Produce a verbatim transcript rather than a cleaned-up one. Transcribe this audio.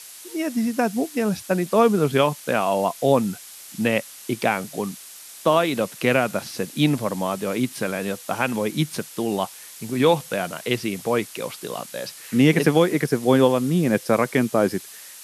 mietin sitä, että mun mielestäni toimitusjohtajalla on ne ikään kuin taidot kerätä sen informaatio itselleen, jotta hän voi itse tulla niin kuin johtajana esiin poikkeustilanteessa. Niin, eikä, Et, se voi, eikä se voi olla niin, että sä rakentaisit